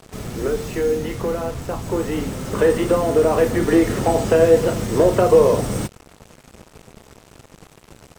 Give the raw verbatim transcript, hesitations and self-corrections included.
Monsieur Nicolas Sarkozy, président de la République française, monte à bord.